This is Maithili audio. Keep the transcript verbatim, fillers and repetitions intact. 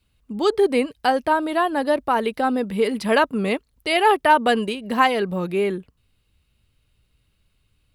बुधदिन अल्तामिरा नगरपालिकामे भेल झड़पमे तेरहटा बन्दी घायल भऽ गेल।